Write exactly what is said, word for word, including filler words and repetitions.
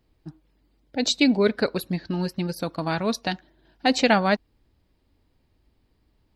Почти горько усмехнулась невысокого роста, очаровательная